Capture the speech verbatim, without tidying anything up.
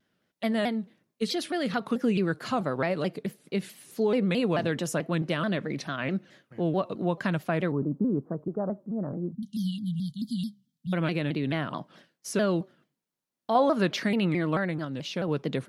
And then it's just really how quickly you recover, right? Like if, if Floyd Mayweather just like went down every time, well, what what kind of fighter would he be? It's like, you got to, you know, you, what am I going to do now? So all of the training you're learning on the show with the different